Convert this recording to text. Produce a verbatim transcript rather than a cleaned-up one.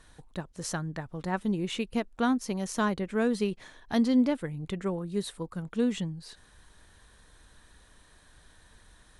Walked up the sun-dappled avenue, she kept glancing aside at Rosie and endeavouring to draw useful conclusions.